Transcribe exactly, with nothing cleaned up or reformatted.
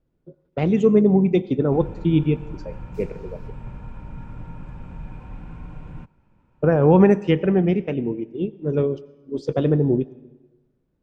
पहली जो मैंने मूवी देखी थी ना वो थ्री इडियट थी शायद थिएटर में जाके। पता है वो मैंने थिएटर में मेरी पहली मूवी थी, मतलब उससे पहले मैंने मूवी